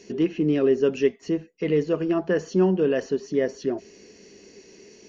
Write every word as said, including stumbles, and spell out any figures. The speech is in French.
Définir les objectifs et les orientations de l'association.